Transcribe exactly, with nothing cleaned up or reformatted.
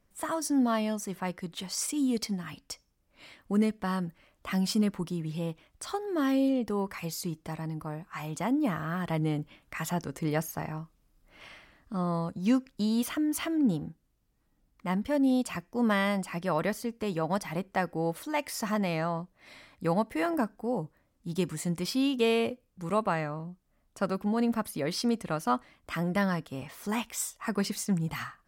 thousand miles if I could just see you tonight. 오늘 밤 당신을 보기 위해 천 마일도 갈 수 있다라는 걸 알잖냐 라는 가사도 들렸어요. 어, 육이삼삼 님. 남편이 자꾸만 자기 어렸을 때 영어 잘했다고 플렉스 하네요. 영어 표현 같고 이게 무슨 뜻이게 물어봐요. 저도 굿모닝 팝스 열심히 들어서 당당하게 플렉스 하고 싶습니다.